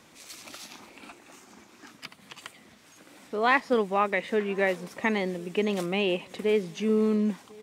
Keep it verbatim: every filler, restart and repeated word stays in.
The last little vlog I showed you guys was kind of in the beginning of May. Today's June